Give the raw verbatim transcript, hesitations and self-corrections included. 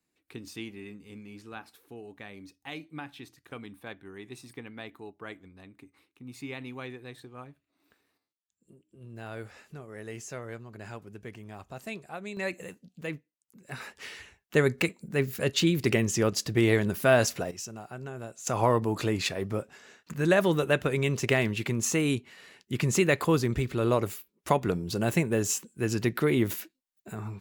conceded in, in these last four games. Eight matches to come in February. This is going to make or break them then. Can, can you see any way that they survive? No, not really. Sorry, I'm not going to help with the bigging up. I think, I mean, they, they've... They're a, they've achieved against the odds to be here in the first place. And I, I know that's a horrible cliche, but the level that they're putting into games, you can see you can see they're causing people a lot of problems. And I think there's there's a degree of, oh